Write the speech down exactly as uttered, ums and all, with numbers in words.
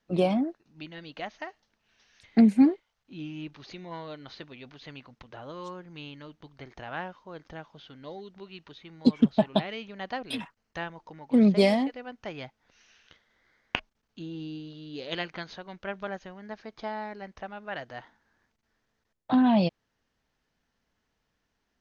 ¿Ya? vino a mi casa Ujú. y pusimos, no sé, pues yo puse mi computador, mi notebook del trabajo, él trajo su notebook y pusimos los celulares y una tablet. Estábamos como con seis o ¿Ya? siete pantallas. Y él alcanzó a comprar por la segunda fecha la entrada más barata. Ah, ya.